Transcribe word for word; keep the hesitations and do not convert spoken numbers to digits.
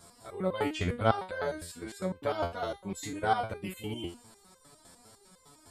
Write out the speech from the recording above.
oramai celebrata, salutata, considerata, definita